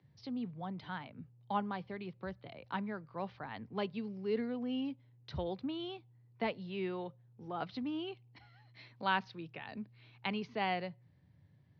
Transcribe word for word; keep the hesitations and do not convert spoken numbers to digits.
to me one time on my thirtieth birthday. I'm your girlfriend. Like, you literally told me that you loved me last weekend. And he said,